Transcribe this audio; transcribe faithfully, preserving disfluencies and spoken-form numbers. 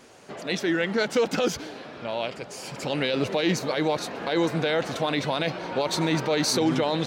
It's a nice wee ring to it, so it does. No, it's, it's unreal. There's boys, I watched, I wasn't there till twenty twenty watching these boys, Soul Johns,